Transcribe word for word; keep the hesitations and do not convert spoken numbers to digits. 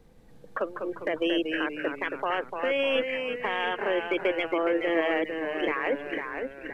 Comme vous savez, trente septembre passé, par des bénévoles du village.